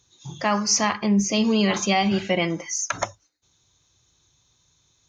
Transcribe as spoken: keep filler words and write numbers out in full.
Causa en seis universidades diferentes.